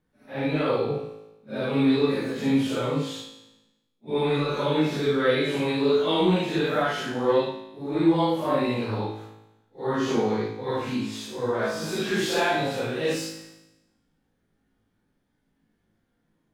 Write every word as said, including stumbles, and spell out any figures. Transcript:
I know that when we look at the tombstones, when we look only to the graves, when we look only to the fractured world, we won't find any hope, or joy, or peace, or rest. This is the true sadness of it. It's